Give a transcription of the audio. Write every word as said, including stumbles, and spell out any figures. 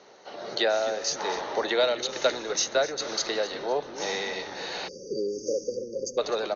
ya este, por llegar al hospital universitario, sabemos que ya llegó, eh, eh, a las cuatro de la